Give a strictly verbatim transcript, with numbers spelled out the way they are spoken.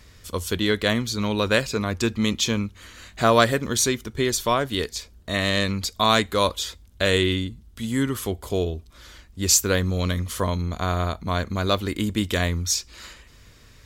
of video games and all of that, and I did mention how I hadn't received the P S five yet, and I got a beautiful call yesterday morning from uh, my, my lovely E B Games.